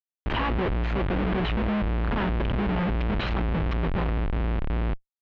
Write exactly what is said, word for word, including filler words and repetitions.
Tablet for the English class that we might teach something to the book.